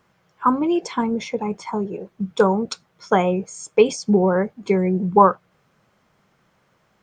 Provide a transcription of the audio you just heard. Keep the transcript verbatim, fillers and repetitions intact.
How many times should I tell you, don't play Spacewar during work!